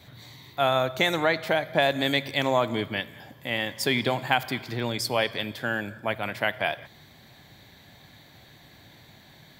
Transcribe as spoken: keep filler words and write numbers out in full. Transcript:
Uh, can the right trackpad mimic analog movement, and so you don't have to continually swipe and turn like on a trackpad?